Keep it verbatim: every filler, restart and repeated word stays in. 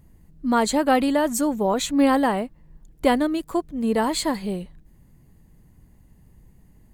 माझ्या गाडीला जो वॉश मिळालाय त्यानं मी खूप निराश आहे.